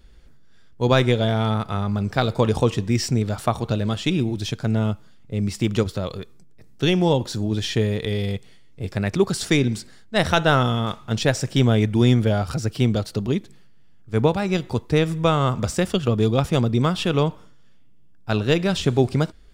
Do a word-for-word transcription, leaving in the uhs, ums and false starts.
בוב אייגר היה המנכ"ל הכל יכול של דיסני, והפך אותה למה שהיא, הוא זה שקנה מסטיב ג'ובס את DreamWorks, והוא זה שקנה את לוקאס פילמס, זה אחד האנשי העסקים הידועים והחזקים בארצות הברית, ובוב אייגר כותב בספר שלו, הביוגרפיה המדהימה שלו, על רגע שבו הוא כמעט